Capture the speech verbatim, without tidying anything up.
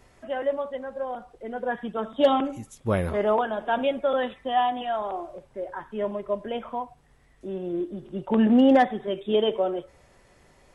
Que hablemos en otros en otra situación, bueno. Pero bueno, también todo este año este, ha sido muy complejo y, y, y culmina, si se quiere, con